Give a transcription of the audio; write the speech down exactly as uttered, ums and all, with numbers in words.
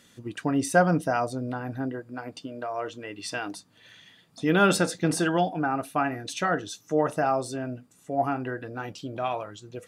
will be twenty-seven thousand nine hundred nineteen dollars and eighty cents. So you notice that's a considerable amount of finance charges, four thousand four hundred nineteen dollars. The difference